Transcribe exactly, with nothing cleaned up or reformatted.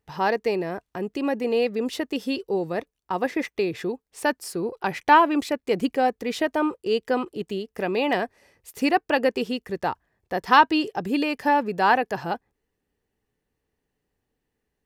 भारतेन अन्तिमदिने विंशतिः ओवर् अवशिष्टेषु सत्सु अष्टाविंशत्यधिक त्रिशतं एकं इति क्रमेण स्थिरप्रगतिः कृता, तथापि अभिलेख विदारकः